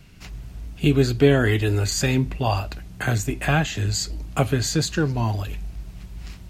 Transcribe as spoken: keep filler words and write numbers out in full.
He was buried in the same plot as the ashes of his sister Molly.